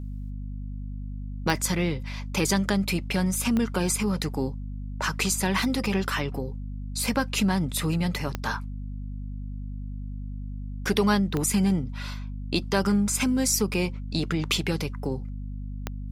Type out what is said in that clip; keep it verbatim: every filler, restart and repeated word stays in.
마차를 대장간 뒤편 샘물가에 세워두고 바퀴살 한두 개를 갈고 쇠바퀴만 조이면 되었다. 그동안 노새는 이따금 샘물 속에 입을 비벼댔고